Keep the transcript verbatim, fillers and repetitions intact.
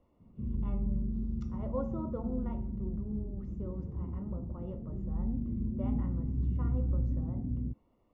And I also don't like to do sales type. I'm a quiet person, then I'm a shy person,